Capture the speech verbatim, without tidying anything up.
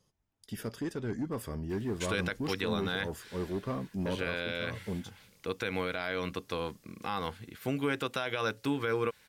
Die Vertreter der Überfamilie waren ursprünglich auf Europa, Nordafrika und toto je môj rajon, toto, áno, funguje to tak, ale tu v Európe